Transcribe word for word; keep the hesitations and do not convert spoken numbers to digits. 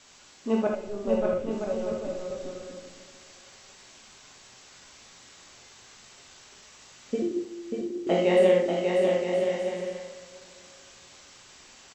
Me parece, me parece, me parece, me parece. Sí, sí, hay que hacer, hay que hacer, hay que hacer, hay que hacer.